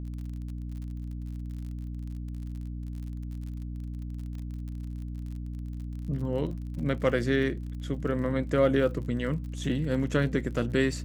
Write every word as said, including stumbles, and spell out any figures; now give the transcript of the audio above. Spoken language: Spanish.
No, me parece supremamente válida tu opinión. Sí, hay mucha gente que tal vez